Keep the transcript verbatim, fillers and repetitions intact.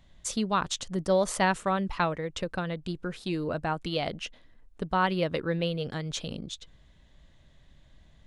As he watched, the dull saffron powder took on a deeper hue about the edge, the body of it remaining unchanged.